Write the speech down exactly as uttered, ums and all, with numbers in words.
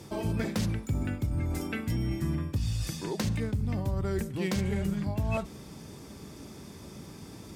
Broken heart again. Broken heart.